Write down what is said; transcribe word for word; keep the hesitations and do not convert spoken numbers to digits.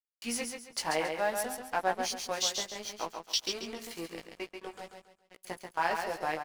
Diese sind teilweise, aber nicht vollständig auf bestehende Fehlentwicklungen der Zentralverwaltung